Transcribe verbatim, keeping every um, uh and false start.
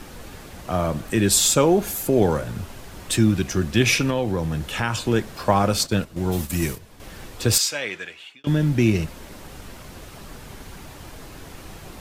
Um, it is so foreign to the traditional Roman Catholic Protestant worldview to say that a human being